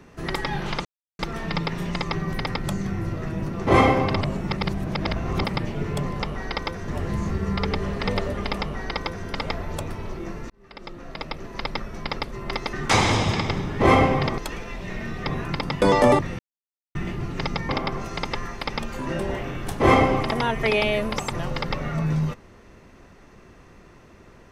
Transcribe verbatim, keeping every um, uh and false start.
Come on, free games.